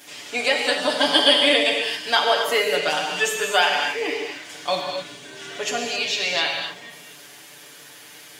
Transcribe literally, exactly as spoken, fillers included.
You get the bag, not what's in the bag, just the bag. Oh, which one do you usually get?